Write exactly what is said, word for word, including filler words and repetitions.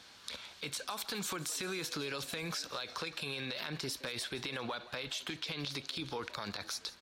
It's often for the silliest little things, like clicking in the empty space within a web page to change the keyboard context.